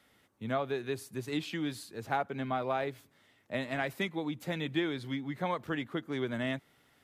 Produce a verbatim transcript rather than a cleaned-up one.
You know, this this issue is, has happened in my life. And, and I think what we tend to do is we, we come up pretty quickly with an answer.